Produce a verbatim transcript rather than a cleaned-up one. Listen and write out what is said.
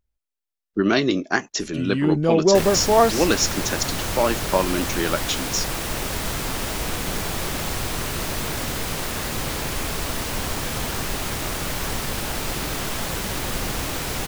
Remaining active in Do Liberal you know politics, Wallace contested five parliamentary elections.